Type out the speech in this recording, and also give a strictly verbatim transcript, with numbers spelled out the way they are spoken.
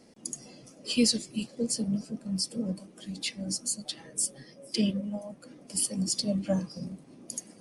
He is of equal significance to other creatures such as Tainglog, the celestial dragon.